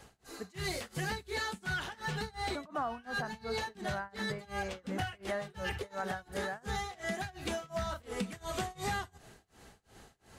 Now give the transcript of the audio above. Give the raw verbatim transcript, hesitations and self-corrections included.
Son como unos amigos que se van de despedida de soltero a Las Vegas.